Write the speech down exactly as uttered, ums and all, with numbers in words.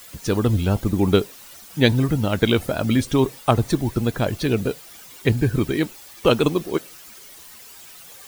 കച്ചവടമില്ലാത്തതുകൊണ്ട് ഞങ്ങളുടെ നാട്ടിലെ family store അടച്ചുപൂട്ടുന്ന കാഴ്ച കണ്ട് എന്റെ ഹൃദയം തകർന്നു പോയി.